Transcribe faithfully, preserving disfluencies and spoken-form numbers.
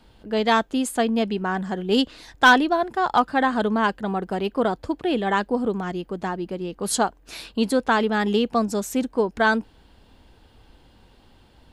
गैराती सैन्य विमानहरूले तालिबानका अखडाहरूमा आक्रमण गरेको र थुप्रै लडाकुहरू मारिएको दावी गरिएको छ। हिजो तालिबानले पन्जसिरको प्रान्त